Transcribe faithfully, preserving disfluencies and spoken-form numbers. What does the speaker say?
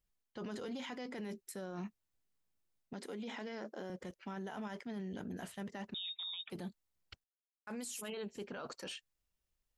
طب ما تقولي حاجة كانت آه، ما تقولي حاجة آه، كانت معلقة معاك من ال... من الأفلام بتاعت كده، حمس شوية للفكرة أكتر.